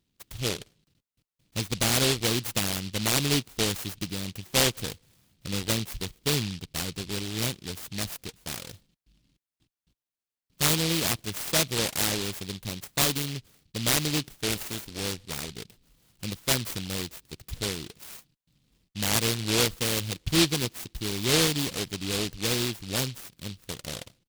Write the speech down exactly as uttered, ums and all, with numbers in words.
whole. As the battle raged on, the Mamluk forces began to falter, and their ranks were thinned by the relentless musket fire. Finally, after several hours of intense fighting, the Mamluk forces were routed, and the French emerged victorious. Modern warfare had proven its superiority over the old ways once and for all.